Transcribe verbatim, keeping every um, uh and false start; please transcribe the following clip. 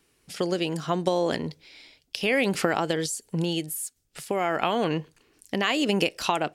for living humble and caring for others' needs before our own. And I even get caught up